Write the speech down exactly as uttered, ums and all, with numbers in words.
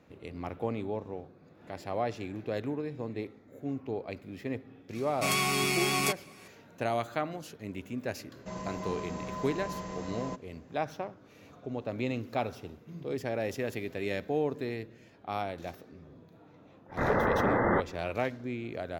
En Marconi, Borro, Casaballe y Gruta de Lourdes, donde junto a instituciones privadas y públicas trabajamos en distintas, tanto en escuelas como en plaza, como también en cárcel. Entonces agradecer a la Secretaría de Deportes, a la, a la Asociación Uruguaya de Rugby, a la